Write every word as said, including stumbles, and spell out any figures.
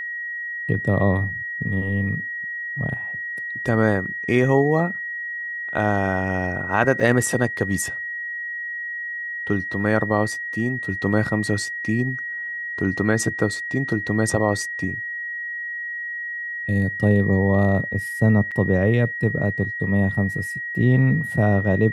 كده اه اتنين واحد. تمام. ايه هو آه عدد ايام السنة الكبيسة؟ تلتمية واربعة وستين، تلتمية وخمسة وستين، تلتمية وستة وستين، تلتمية وسبعة وستين. إيه طيب، هو السنة الطبيعية بتبقى تلتمية وخمسة وستين، فغالبا